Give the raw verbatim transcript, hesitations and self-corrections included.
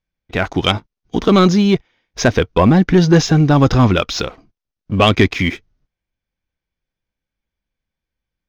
Cœur courant. Autrement dit, ça fait pas mal plus de scènes dans votre enveloppe, ça. Banque Q.